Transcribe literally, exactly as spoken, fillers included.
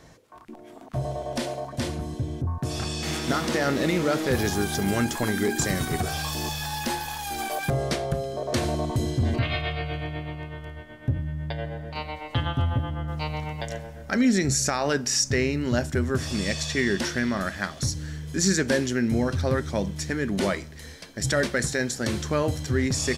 Knock down any rough edges with some one twenty grit sandpaper. I'm using solid stain left over from the exterior trim on our house. This is a Benjamin Moore color called Timid White. I start by stenciling twelve, three, six,